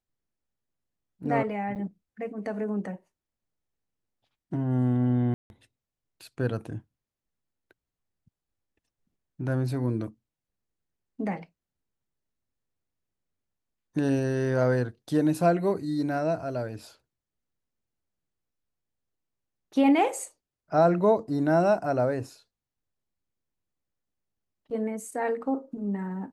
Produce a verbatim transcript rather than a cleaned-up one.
No. Dale, dale. Pregunta, pregunta. mm, espérate, dame un segundo. Dale. Eh, a ver, ¿quién es algo y nada a la vez? ¿Quién es? Algo y nada a la vez. ¿Quién es algo? Nada.